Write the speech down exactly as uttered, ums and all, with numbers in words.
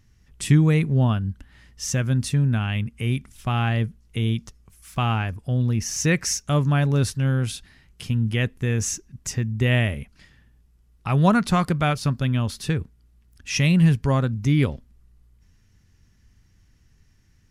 two eight one, seven two nine, eight five eight five. Only six of my listeners can get this today. I want to talk about something else too. Shane has brought a deal.